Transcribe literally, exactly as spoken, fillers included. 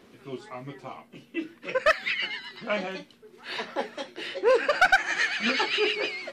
It goes on the top. Go ahead.